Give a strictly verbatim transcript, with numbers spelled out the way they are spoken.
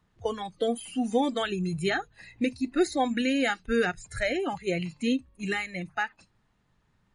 qu'on entend souvent dans les médias, mais qui peut sembler un peu abstrait. En réalité, il a un impact